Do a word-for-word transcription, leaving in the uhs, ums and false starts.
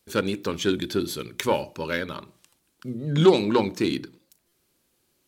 för nitton till tjugo tusen kvar på arenan. Lång, lång tid.